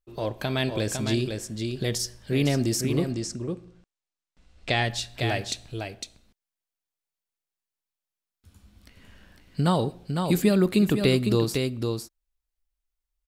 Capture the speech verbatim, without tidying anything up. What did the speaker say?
or command or plus command G. plus G. Let's rename this rename group. this group. Catch, catch light. light. Now, now, if you are looking to take those, take those